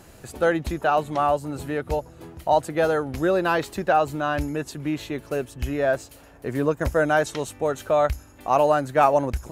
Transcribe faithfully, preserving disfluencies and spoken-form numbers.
It's thirty-two thousand miles in this vehicle. Altogether, really nice two thousand nine Mitsubishi Eclipse G S. If you're looking for a nice little sports car, Autoline's got one with